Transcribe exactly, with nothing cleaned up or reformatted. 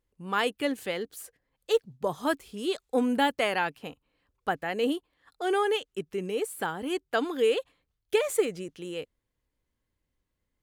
Michael Phelps ایک بہت ہی عمدہ تیراک ہیں۔ پتہ نہیں انہوں نے اتنے سارے تمغے کیسے جیت لیے!